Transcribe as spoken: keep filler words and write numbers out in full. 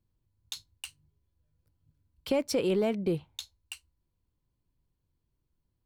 Kecce e ledde.